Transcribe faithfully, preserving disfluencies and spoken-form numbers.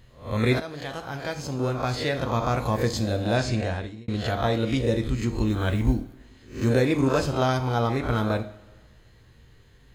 Pemerintah mencatat angka kesembuhan pasien terpapar covid sembilan belas hingga hari ini mencapai lebih dari tujuh puluh lima ribu. Jumlah ini berubah setelah mengalami penambahan